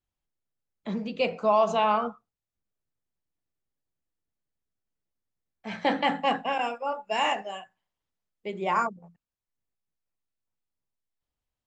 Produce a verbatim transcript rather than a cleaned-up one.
Di che cosa? Va bene, vediamo.